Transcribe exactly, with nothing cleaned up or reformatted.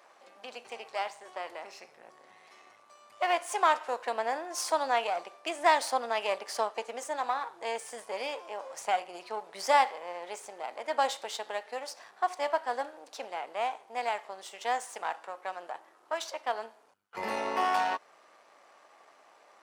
Birliktelikler sizlerle. Teşekkür ederim. Evet, Simart programının sonuna geldik. Bizler sonuna geldik sohbetimizin ama e, sizleri e, sergideki o güzel e, resimlerle de baş başa bırakıyoruz. Haftaya bakalım kimlerle neler konuşacağız Simart programında. Hoşça kalın.